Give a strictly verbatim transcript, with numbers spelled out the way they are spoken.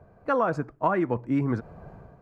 Minkälaiset aivot ihmiset